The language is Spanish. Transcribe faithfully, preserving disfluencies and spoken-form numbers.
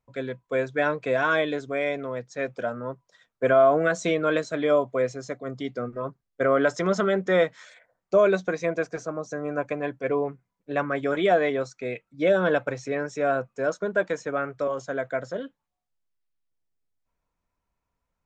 que le, pues vean que, ah, él es bueno, etcétera, ¿no? Pero aún así no le salió pues ese cuentito, ¿no? Pero lastimosamente todos los presidentes que estamos teniendo acá en el Perú, la mayoría de ellos que llegan a la presidencia, ¿te das cuenta que se van todos a la cárcel?